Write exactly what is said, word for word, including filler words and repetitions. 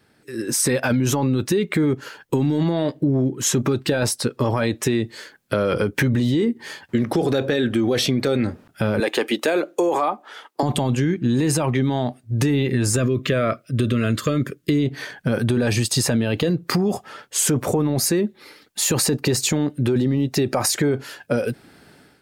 C'est amusant de noter que au moment où ce podcast aura été euh, publié, une cour d'appel de Washington, euh, la capitale, aura entendu les arguments des avocats de Donald Trump et euh, de la justice américaine pour se prononcer sur cette question de l'immunité, parce que euh,